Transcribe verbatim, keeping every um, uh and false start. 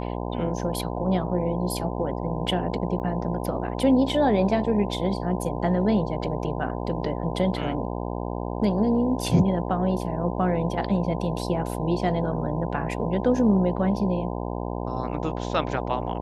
就是说小姑娘或者小伙子，你知道这个地方怎么走吧？就你知道人家就是只是想简单的问一下这个地方，对不对？很正常你。那那你浅浅的帮一下，然后帮人家摁一下电梯啊，扶一下那个门的把手，我觉得都是没关系的呀。啊，那都算不上帮忙。